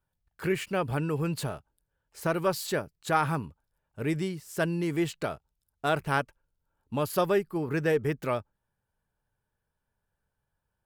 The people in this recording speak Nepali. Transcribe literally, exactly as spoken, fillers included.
कृष्ण भन्नुहुन्छ, सर्वस्य चाहम् हृदि सन्निविष्ट अर्थात् म सबैको हृदयभित्र